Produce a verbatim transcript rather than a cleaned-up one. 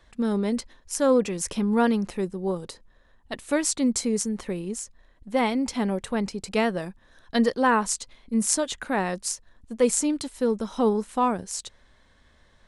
moment, soldiers came running through the wood, at first in twos and threes, then ten or twenty together, and at last in such crowds that they seemed to fill the whole forest.